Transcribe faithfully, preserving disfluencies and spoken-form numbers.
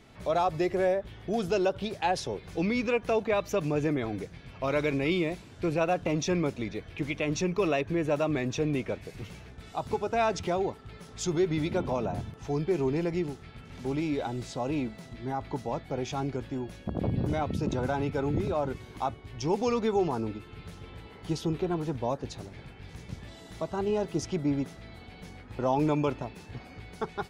और आप देख रहे हैं who is the lucky asshole. उम्मीद रखता हूँ कि आप सब मजे में होंगे, और अगर नहीं है तो ज्यादा टेंशन मत लीजिए, क्योंकि टेंशन को लाइफ में ज्यादा मेंशन नहीं करते। आपको पता है आज क्या हुआ? सुबह बीवी का कॉल आया, फोन पे रोने लगी। वो बोली आई एम सॉरी, मैं आपको बहुत परेशान करती हूँ, मैं आपसे झगड़ा नहीं करूँगी और आप जो बोलोगे वो मानूंगी। ये सुन के ना मुझे बहुत अच्छा लगा। पता नहीं यार किसकी बीवी, रॉन्ग नंबर था।